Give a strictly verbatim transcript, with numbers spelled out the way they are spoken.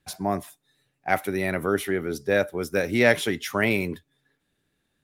month after the anniversary of his death was that he actually trained